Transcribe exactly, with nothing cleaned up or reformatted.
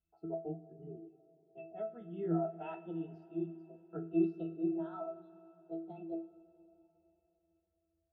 to what we produce. And every year, our faculty and students are producing new knowledge that can get